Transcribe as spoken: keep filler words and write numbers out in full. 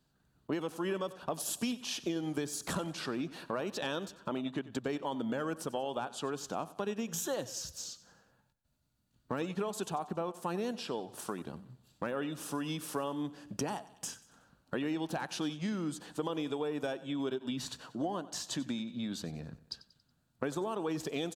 We have a freedom of, of speech in this country, right? And, I mean, you could debate on the merits of all that sort of stuff, but it exists, right? You could also talk about financial freedom, right? Are you free from debt? Are you able to actually use the money the way that you would at least want to be using it? Right? There's a lot of ways to answer